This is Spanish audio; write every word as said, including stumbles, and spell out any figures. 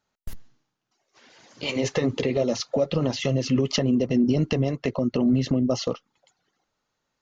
En esta entrega las cuatro naciones luchan independientemente contra un mismo invasor.